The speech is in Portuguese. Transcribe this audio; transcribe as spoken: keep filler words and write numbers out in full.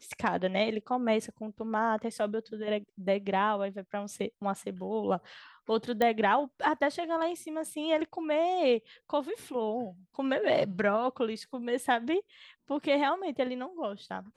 escada, né? Ele começa com tomate, aí sobe outro de- degrau, aí vai para um ce- uma cebola, outro degrau, até chegar lá em cima, assim, ele comer couve-flor, comer eh, brócolis, comer, sabe? Porque realmente ele não gosta.